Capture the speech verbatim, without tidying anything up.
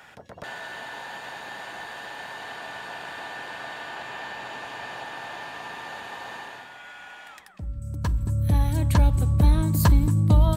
I drop the